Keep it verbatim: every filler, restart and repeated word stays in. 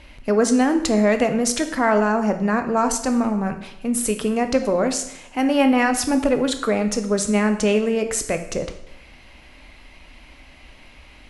It was known to her that Mister Carlyle had not lost a moment in seeking a divorce, and the announcement that it was granted was now daily expected.